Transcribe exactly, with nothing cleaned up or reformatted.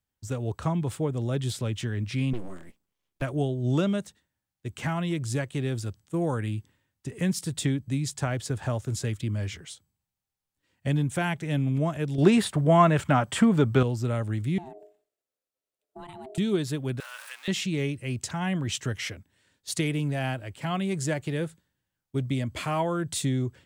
that will come before the legislature in January that will limit the county executive's authority to institute these types of health and safety measures. And in fact, in one, at least one, if not two of the bills that I've reviewed, what it would do is it would uh, initiate a time restriction stating that a county executive would be empowered to